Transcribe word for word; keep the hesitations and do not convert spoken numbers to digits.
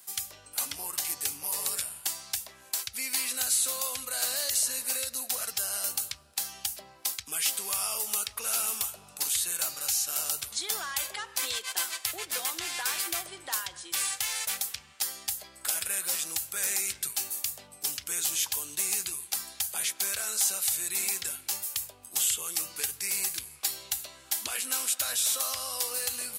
Amor que demora, vives na sombra, é segredo guardado, mas tua alma clama por ser abraçado. Dilay Capeta, o dono das novidades. Carregas no peito um peso escondido, a esperança ferida, o sonho perdido, mas não estás só, ele